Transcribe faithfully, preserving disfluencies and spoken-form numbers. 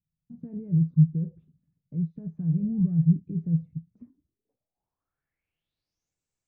Installée avec son peuple, elle chassa Rénidari et sa suite.